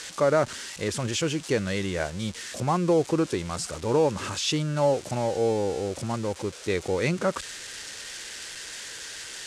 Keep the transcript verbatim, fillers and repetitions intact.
から、えー、その実証実験のエリアにコマンドを送るといいますか、ドローンの発信のこのコマンドを送ってこう遠隔